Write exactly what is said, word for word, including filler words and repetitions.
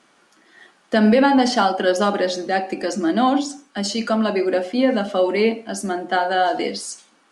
També va deixar altres obres didàctiques menors, així com la biografia de Fauré esmentada adés.